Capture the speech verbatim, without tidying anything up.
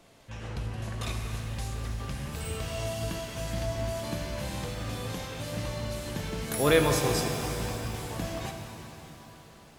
俺もそうする。